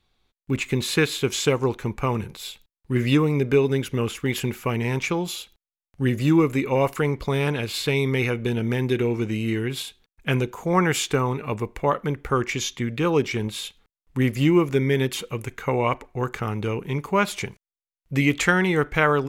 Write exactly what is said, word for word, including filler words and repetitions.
which consists of several components: reviewing the building's most recent financials, review of the offering plan as same may have been amended over the years, and the cornerstone of apartment purchase due diligence, review of the minutes of the co-op or condo in question. The attorney or paralegal